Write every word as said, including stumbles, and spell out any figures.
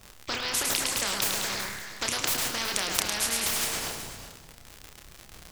पर वैसा क्यों था? मतलब मैं बताती हूँ, ऐसे